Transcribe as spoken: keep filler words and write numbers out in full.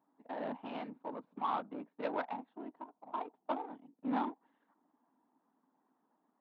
a handful of small dicks that were actually quite fun, you know.